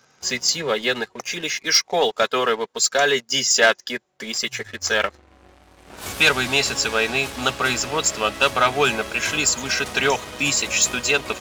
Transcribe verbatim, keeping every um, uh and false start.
сети военных училищ и школ, которые выпускали десятки тысяч офицеров. В первые месяцы войны на производство добровольно пришли свыше трех тысяч студентов